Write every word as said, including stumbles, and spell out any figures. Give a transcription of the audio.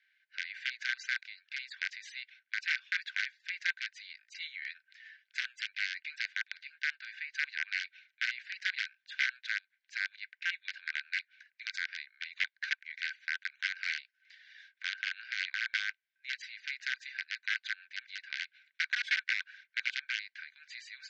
喺非洲沙建基礎設施或者係開採非洲嘅自然資源。真正嘅經濟夥伴應當對非洲有利，為非洲人創造就業機會同埋能力，呢個就係美國給予嘅夥伴關係。分享係話話呢一次非洲只係一個重點議題，白宮宣布美國準備提供至少